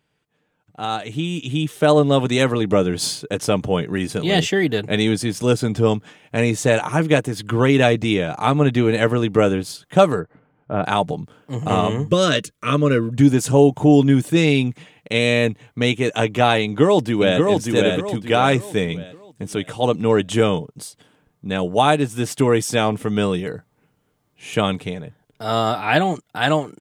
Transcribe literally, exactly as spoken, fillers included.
Uh, he he fell in love with the Everly Brothers at some point recently. Yeah, sure he did. And he was he's listening to them, and he said, "I've got this great idea. I'm going to do an Everly Brothers cover uh, album, mm-hmm. um, but I'm going to do this whole cool new thing and make it a guy and girl duet girl instead duet, of a two guy duet, thing." Duet. And so he called up Norah Jones. Now, why does this story sound familiar, Sean Cannon? Uh, I don't, I don't